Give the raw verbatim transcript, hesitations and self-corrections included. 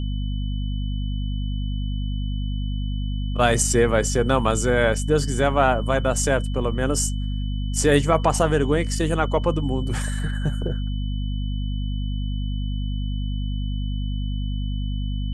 Vai ser, vai ser. Não, mas é, se Deus quiser, vai, vai dar certo. Pelo menos se a gente vai passar vergonha, que seja na Copa do Mundo.